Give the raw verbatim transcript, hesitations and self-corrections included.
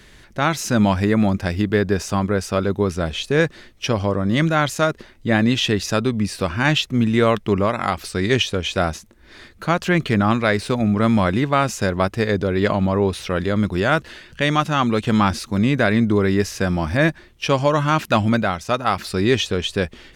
در سه ماهه منتهی به دسامبر سال گذشته چهار و نیم درصد یعنی ششصد و بیست و هشت میلیارد دلار افزایش داشته است. کاترین کنان رئیس امور مالی و ثروت اداره آمار استرالیا میگوید قیمت املاک مسکونی در این دوره سه ماهه چهار و هفت دهم درصد افزایش داشته